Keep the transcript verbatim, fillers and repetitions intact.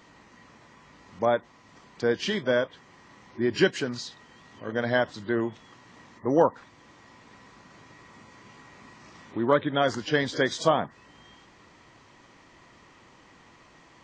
But to achieve that, the Egyptians are going to have to do the work. We recognize that change takes time.